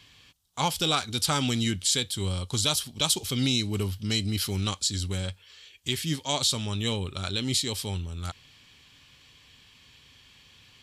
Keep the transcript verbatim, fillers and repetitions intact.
after like the time when you'd said to her, because that's that's what for me would have made me feel nuts, is where if you've asked someone, yo, like, let me see your phone, man, like,